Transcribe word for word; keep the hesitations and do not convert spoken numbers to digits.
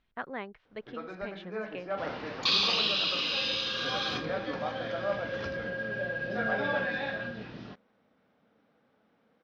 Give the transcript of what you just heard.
At length the king's patience gave way.